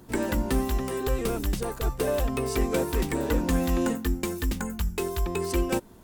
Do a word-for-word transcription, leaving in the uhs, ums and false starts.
Leo mzaka pe, singa fika emwe.